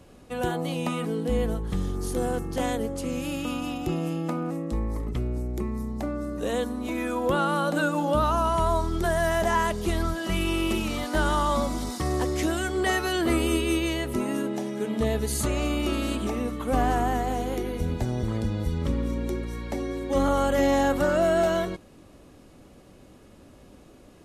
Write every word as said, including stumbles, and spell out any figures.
I need a little certainty. Then you are the one that I can lean on. I could never leave you, could never see you cry. Whatever